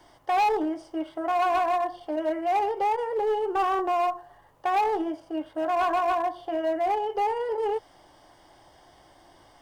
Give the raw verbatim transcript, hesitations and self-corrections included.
Таїсиш раще вейдели мано, Таїсиш раще вейдели.